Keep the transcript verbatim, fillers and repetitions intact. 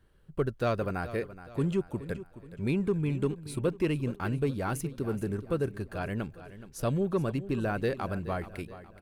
படுத்தாதவனாக குஞ்சுக்குட்டன் மீண்டும் மீண்டும் சுபத்திரையின் அன்பை யாசித்து வந்து நிற்பதற்குக் காரணம் சமூக மதிப்பில்லாத அவன் வாழ்க்கை.